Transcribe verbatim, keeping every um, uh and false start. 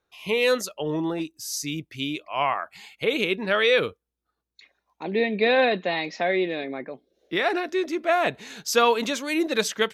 hands-only C P R. Hey, Hayden, how are you? I'm doing good, thanks. How are you doing, Michael? Yeah, not doing too bad. So in just reading the description